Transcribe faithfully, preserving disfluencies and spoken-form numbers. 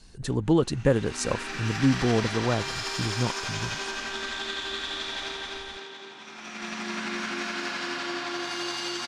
until a bullet embedded itself in the blue board of the wagon. He was not convinced.